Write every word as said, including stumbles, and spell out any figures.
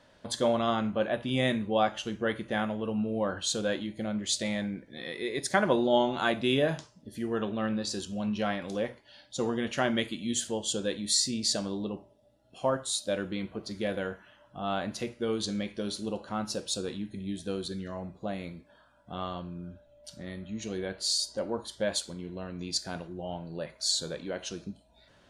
what's going on, but at the end we'll actually break it down a little more so that you can understand. It's kind of a long idea if you were to learn this as one giant lick, so we're going to try and make it useful so that you see some of the little parts that are being put together, uh, and take those and make those little concepts so that you can use those in your own playing. Um, and usually that's that works best when you learn these kind of long licks so that you actually can